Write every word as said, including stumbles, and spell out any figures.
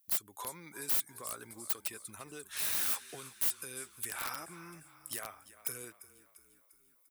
zu bekommen ist, überall im gut sortierten Handel. Und äh, wir haben, ja, äh,